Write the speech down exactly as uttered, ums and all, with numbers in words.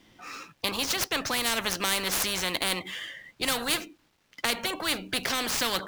And he's just been playing out of his mind this season. And, you know, we've, I think we've become so